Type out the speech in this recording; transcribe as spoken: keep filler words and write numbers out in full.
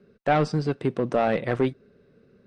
Thousands of people die every